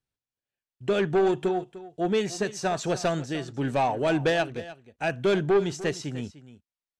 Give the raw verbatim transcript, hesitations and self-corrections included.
Dolbo-Auto, au mille sept cent soixante-dix boulevard Wahlberg, à Dolbo-Mistassini.